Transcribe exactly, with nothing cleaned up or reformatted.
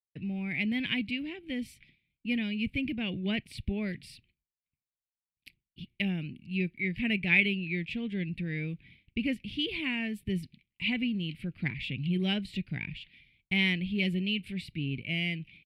more. And then I do have this, you know, you think about what sports um, you're, you're kind of guiding your children through, because he has this heavy need for crashing. He loves to crash, and he has a need for speed, and